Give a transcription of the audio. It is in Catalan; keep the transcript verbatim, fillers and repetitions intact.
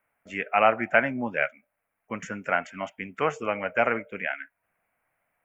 a l'art britànic modern, concentrant-se en els pintors de l'Anglaterra victoriana.